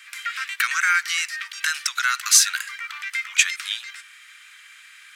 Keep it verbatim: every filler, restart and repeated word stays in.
Kamarádi, tentokrát asi ne. Účetní?